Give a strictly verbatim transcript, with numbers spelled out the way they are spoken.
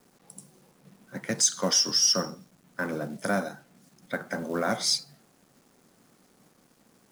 Aquests cossos són, en l'entrada, rectangulars.